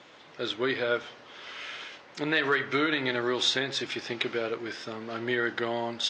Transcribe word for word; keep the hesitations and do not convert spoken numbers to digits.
as we have. And they're rebooting in a real sense, if you think about it, with um, Amira gone,